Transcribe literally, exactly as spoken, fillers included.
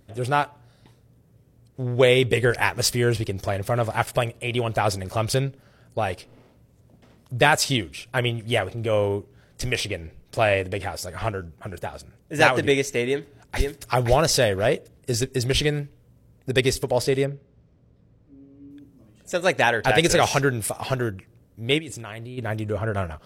There's not way bigger atmospheres we can play in front of after playing eighty-one thousand in Clemson. Like, that's huge. I mean, yeah, we can go to Michigan, play the big house, like one hundred, one hundred thousand. Is that, that the biggest be, stadium? I, I want to say, right? Is is Michigan the biggest football stadium? Sounds like that or Texas. I think it's like one hundred, one hundred, maybe it's ninety, ninety to one hundred, I don't know.